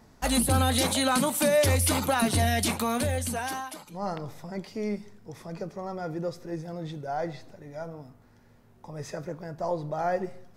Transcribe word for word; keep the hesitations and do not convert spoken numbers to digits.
Adiciona a gente lá no Face pra gente conversar. Mano, o funk, o funk entrou na minha vida aos treze anos de idade, tá ligado, mano? Comecei a frequentar os bailes,